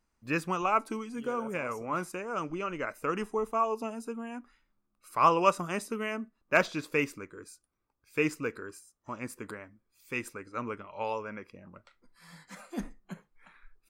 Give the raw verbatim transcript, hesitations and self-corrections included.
just went live two weeks ago. Yeah, we had awesome. one sale, and we only got thirty-four followers on Instagram. Follow us on Instagram. That's just face lickers. Face lickers on Instagram. Face lickers. I'm looking all in the camera.